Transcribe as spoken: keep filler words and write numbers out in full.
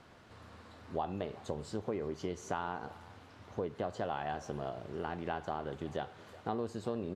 完美，总是会有一些沙会掉下来啊，什么拉里拉扎的，就这样。那如果是说你